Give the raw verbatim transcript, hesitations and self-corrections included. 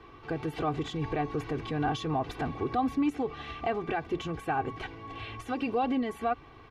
katastrofičnih pretpostavki o našem opstanku. U tom smislu, evo praktičnog saveta. Svake godine svak